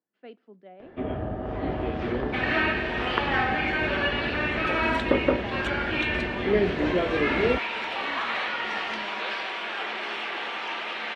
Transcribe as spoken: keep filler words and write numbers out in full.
fateful day.